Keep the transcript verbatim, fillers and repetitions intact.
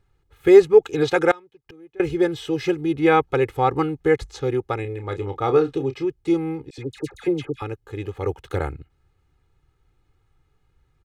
فیس بُک، انسٹاگرام تہٕ ٹویٹر ہِوین سوشل میڈیا پلیٹ فارمَن پٮ۪ٹھ ژھٲرِو پنٕنۍ مدِ مُقابلہٕ تہٕ وٕچھِو تِم زِ کِتھ کٔنۍ چھِ پانہٕ خرید و فروخت کران۔